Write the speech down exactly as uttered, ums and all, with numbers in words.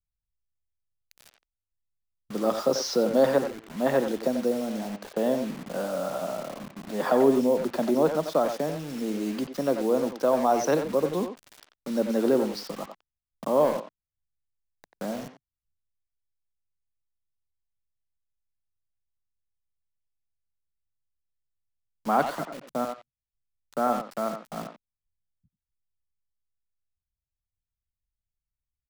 بالاخص ماهر ماهر اللي كان دايما يعني انت فاهم آه بيحاول يموت، كان بيموت نفسه عشان يجيب فينا جوان وبتاع، ومع ذلك برضه كنا بنغلبهم الصراحه. اه فاهم. معاك حق فعلا فعلا فعلا فعلا.